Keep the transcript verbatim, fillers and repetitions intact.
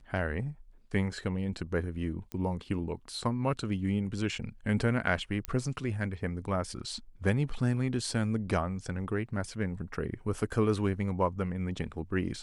Harry, things coming into better view, the long he looked somewhat of a union position, and Turner Ashby presently handed him the glasses. Then he plainly discerned the guns and a great mass of infantry, with the colours waving above them in the gentle breeze.